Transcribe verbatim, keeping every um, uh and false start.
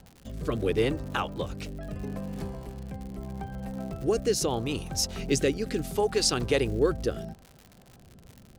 from within Outlook. What this all means is that you can focus on getting work done